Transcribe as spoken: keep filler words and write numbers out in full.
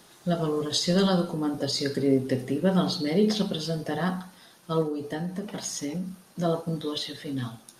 La valoració de la documentació acreditativa dels mèrits representarà el huitanta per cent de la puntuació final.